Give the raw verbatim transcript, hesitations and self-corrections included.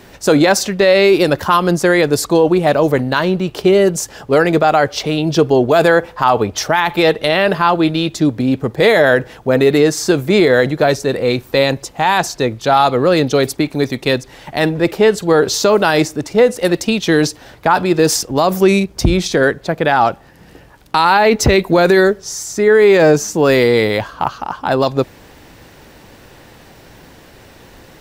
So yesterday in the commons area of the school, we had over ninety kids learning about our changeable weather, how we track it, and how we need to be prepared when it is severe. You guys did a fantastic job. I really enjoyed speaking with you kids. And the kids were so nice. The kids and the teachers got me this lovely t-shirt. Check it out. I take weather seriously. I love the